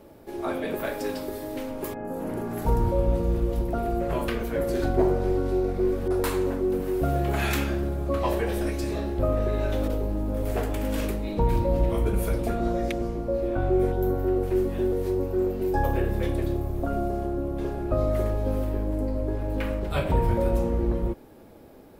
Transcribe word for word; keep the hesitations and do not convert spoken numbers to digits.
I've been affected. I've been affected. I've been affected. I've been affected. I've been affected. I've been affected.